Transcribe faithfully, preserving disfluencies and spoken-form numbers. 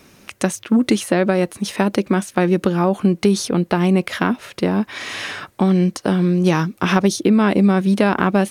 dass du dich selber jetzt nicht fertig machst, weil wir brauchen dich und deine Kraft, ja. Und ähm, ja, habe ich immer, immer wieder, aber es